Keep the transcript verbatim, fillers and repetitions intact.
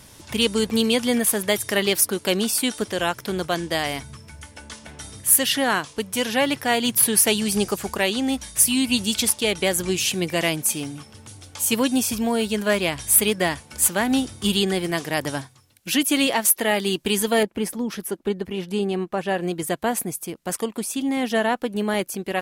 Требуют немедленно создать королевскую комиссию по теракту на Бандая. США поддержали коалицию союзников Украины с юридически обязывающими гарантиями. Сегодня седьмое января, среда. С вами Ирина Виноградова. Жителей Австралии призывают прислушаться к предупреждениям о пожарной безопасности, поскольку сильная жара поднимает температуру